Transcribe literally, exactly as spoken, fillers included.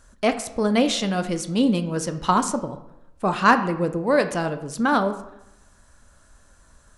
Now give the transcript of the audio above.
Explanation of his meaning was impossible, for hardly were the words out of his mouth